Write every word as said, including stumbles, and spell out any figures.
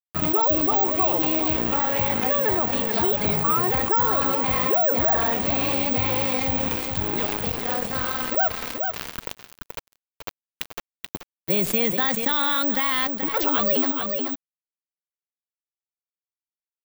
Go, go, go. No, no, no. Keep on going. Woo, woo. This is the song that... Holly, Holly.